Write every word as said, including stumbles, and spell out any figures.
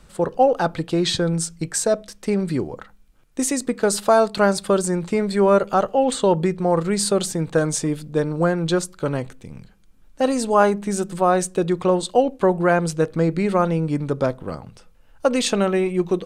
for all applications except TeamViewer. This is because file transfers in TeamViewer are also a bit more resource intensive than when just connecting. That is why it is advised that you close all programs that may be running in the background. Additionally, you could